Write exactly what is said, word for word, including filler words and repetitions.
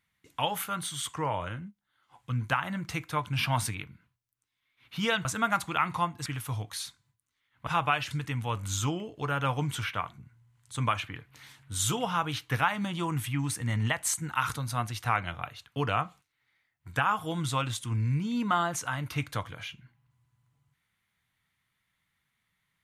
aufhören zu scrollen und deinem TikTok eine Chance geben. Hier, was immer ganz gut ankommt, ist viele für Hooks. Ein paar Beispiele mit dem Wort so oder darum zu starten. Zum Beispiel, so habe ich drei Millionen Views in den letzten achtundzwanzig Tagen erreicht. Oder, darum solltest du niemals einen TikTok löschen.